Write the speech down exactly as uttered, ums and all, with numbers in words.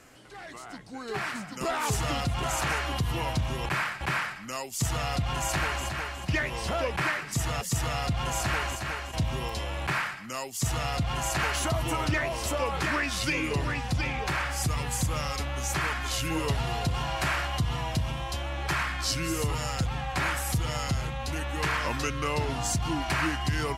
I'm in the old school, big L